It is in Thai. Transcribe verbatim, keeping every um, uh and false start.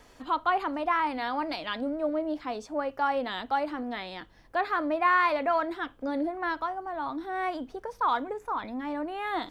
พอก้อยทำไม่ได้นะวันไหนร้านยุ่งๆไม่มีใครช่วยก้อยนะก้อยทำไงอ่ะก็ทำไม่ได้แล้วโดนหักเงินขึ้นมาก้อยก็มาร้องไห้อีกพี่ก็สอนไม่รู้สอนยังไงแล้วเนี่ย